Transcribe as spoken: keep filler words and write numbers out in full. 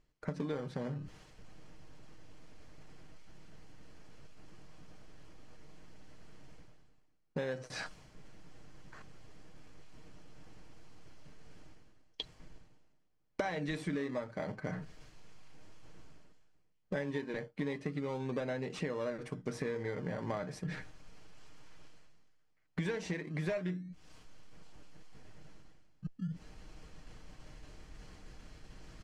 Katılıyorum sana. Evet. Bence Süleyman kanka. Bence direkt. Güney Tekinoğlu'nu ben hani şey olarak çok da sevmiyorum yani maalesef. Güzel şey, güzel bir